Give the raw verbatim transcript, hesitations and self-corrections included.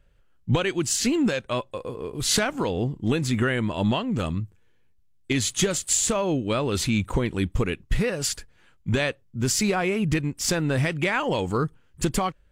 But it would seem that uh, uh, several, Lindsey Graham among them, is just so, well, as he quaintly put it, pissed that the C I A didn't send the head gal over to talk